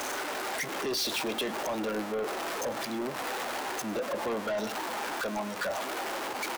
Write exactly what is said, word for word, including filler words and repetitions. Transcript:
is situated on the river Oglio in the upper Val Camonica.